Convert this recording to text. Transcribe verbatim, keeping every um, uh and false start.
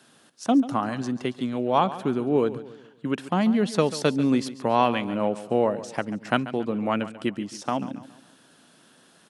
Sometimes, in taking a walk through the wood, you would find yourself suddenly sprawling on all fours, having trampled on one of Gibi's salmon.